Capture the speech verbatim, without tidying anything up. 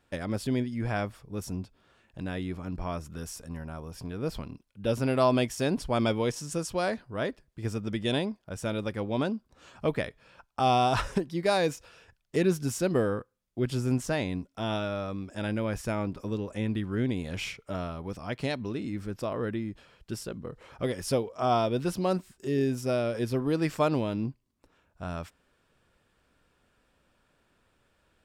Okay, I'm assuming that you have listened and now you've unpaused this and you're now listening to this one. Doesn't it all make sense why my voice is this way, right? Because at the beginning, I sounded like a woman. Okay, uh, you guys, it is December, which is insane. Um, and I know I sound a little Andy Rooney-ish uh, with I can't believe it's already December. Okay, so uh, but this month is uh, is a really fun one. Uh,